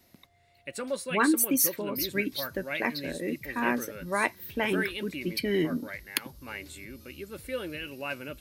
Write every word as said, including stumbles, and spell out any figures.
It's almost like Once this force reached the right plateau, Carr's right flank would be turned. Right now, mind you, but you have a feeling that it'll liven up